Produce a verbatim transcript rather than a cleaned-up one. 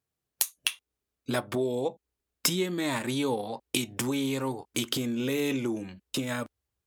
Labwor tye me aryo i dwiro i kin lee lum.